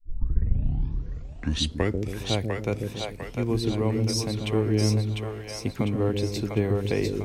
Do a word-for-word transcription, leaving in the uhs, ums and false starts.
Despite the fact that he was a Roman centurion, he converted to their faith.